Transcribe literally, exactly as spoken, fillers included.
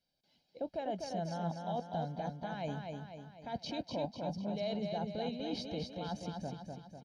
Eu quero adicionar Otan Gatai Kachiko às mulheres da playlist clássica.